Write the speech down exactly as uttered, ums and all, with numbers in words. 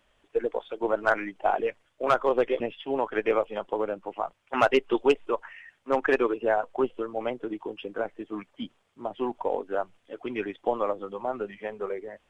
le possa governare l'Italia, una cosa che nessuno credeva fino a poco tempo fa. Ma detto questo, non credo che sia questo il momento di concentrarsi sul chi, ma sul cosa, e quindi rispondo alla sua domanda dicendole che